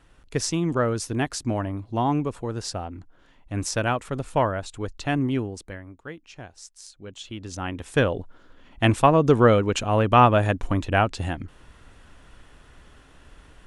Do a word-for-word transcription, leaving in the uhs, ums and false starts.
Cassim rose the next morning long before the sun, and set out for the forest with ten mules bearing great chests, which he designed to fill, and followed the road which Ali Baba had pointed out to him.